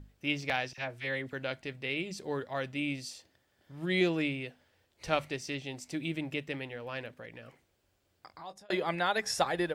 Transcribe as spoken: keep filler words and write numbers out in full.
these guys have very productive days, or are these really tough decisions to even get them in your lineup right now? I'll tell you, I'm not excited